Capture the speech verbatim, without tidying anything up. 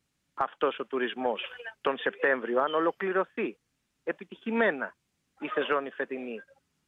αυτός ο τουρισμός τον Σεπτέμβριο, αν ολοκληρωθεί επιτυχημένα η σεζόν η φετινή,